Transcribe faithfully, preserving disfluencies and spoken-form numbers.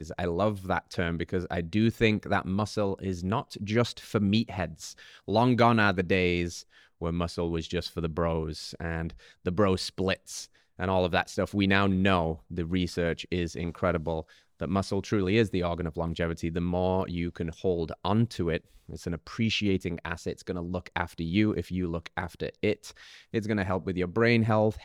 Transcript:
I love that term because I do think that muscle is not just for meatheads. Long gone are the days where muscle was just for the bros and the bro splits and all of that stuff. We now know the research is incredible, that muscle truly is the organ of longevity. The more you can hold onto it, it's an appreciating asset. It's going to look after you if you look after it. It's going to help with your brain health,